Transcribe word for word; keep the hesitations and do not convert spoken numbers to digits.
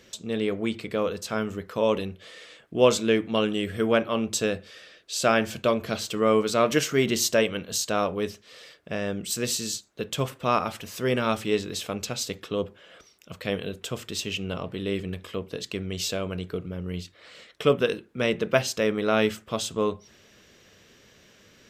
nearly a week ago at the time of recording, was Luke Molineux, who went on to sign for Doncaster Rovers. I'll just read his statement to start with. Um, so this is the tough part. After three and a half years at this fantastic club, I've came to the tough decision that I'll be leaving the club that's given me so many good memories. Club that made the best day of my life possible.